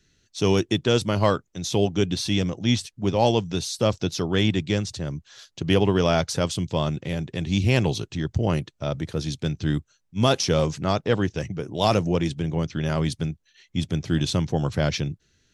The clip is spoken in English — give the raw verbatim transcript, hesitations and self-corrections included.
So it, it does my heart and soul good to see him, at least with all of the stuff that's arrayed against him, to be able to relax, have some fun, and and he handles it, to your point, uh, because he's been through much of, not everything, but a lot of what he's been going through now. He's been he's been through to some form or fashion